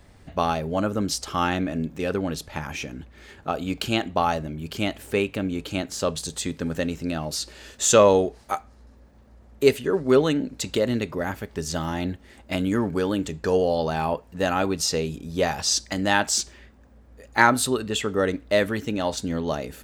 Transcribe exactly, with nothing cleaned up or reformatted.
buy. One of them's time, and the other one is passion. Uh, you can't buy them. You can't fake them. You can't substitute them with anything else. So uh, if you're willing to get into graphic design and you're willing to go all out, then I would say yes. And that's absolutely disregarding everything else in your life.